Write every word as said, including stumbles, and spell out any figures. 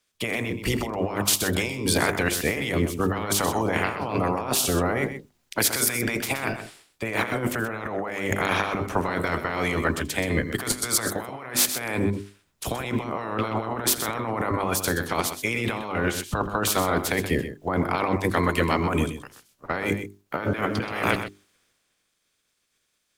get any people to watch their games at their stadiums, regardless of who they have on the roster, right? It's because they, they can't, they haven't figured out a way uh, how to provide that value of entertainment. Because it's like, why would I spend twenty bucks, or like, why would I spend, I don't know what M L S ticket costs, eighty dollars per person on a ticket when I don't think I'm going to get my money's worth, right? I, I, I,